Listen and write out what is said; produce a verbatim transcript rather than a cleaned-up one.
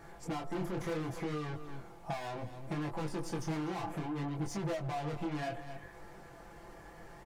It's not infiltrated through, um, and of course it's, it's running off. And, and you can see that by looking at